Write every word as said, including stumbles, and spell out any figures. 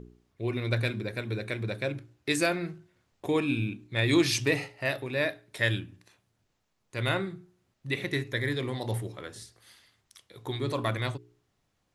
وقول انه ده كلب ده كلب ده كلب ده كلب، اذا كل ما يشبه هؤلاء كلب. تمام. دي حته التجريد اللي هم ضافوها بس. الكمبيوتر بعد ما ياخد